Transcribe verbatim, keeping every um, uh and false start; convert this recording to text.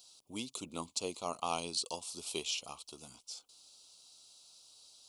We could not take our eyes off the fish after that.